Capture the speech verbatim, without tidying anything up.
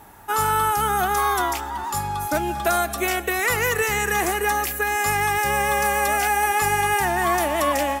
संता के डेरे रह रहा से